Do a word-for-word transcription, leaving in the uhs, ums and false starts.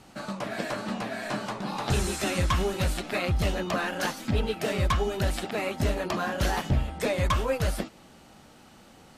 Ini gaya gue gak suka ya jangan marah. Ini gaya gue gak suka ya jangan marah. Gaya gue gak suka